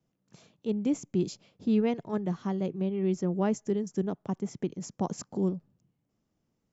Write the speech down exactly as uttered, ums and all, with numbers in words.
in this speech he went on the highlight many reason why students do not participate in sports school